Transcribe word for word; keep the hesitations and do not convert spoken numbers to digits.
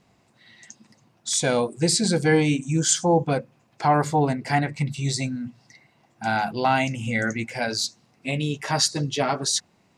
So this is a very useful but powerful and kind of confusing uh, line here, because any custom JavaScript